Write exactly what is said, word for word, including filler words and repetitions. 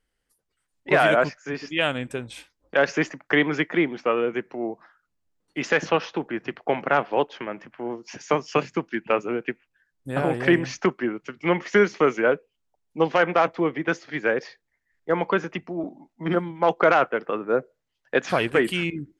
Com a Yeah, eu vida acho que existe, cotidiana, entendes? eu acho que existe tipo crimes e crimes, tá? a ver? Tipo, isso é só estúpido, tipo, comprar votos, mano, tipo, isso é só, só estúpido, estás a ver? Tipo, é Yeah, um yeah, crime yeah. estúpido, tipo, tu não precisas fazer, não vai mudar a tua vida se tu fizeres. É uma coisa tipo, mesmo mau caráter, estás a ver? É Pá, e desrespeito. daqui,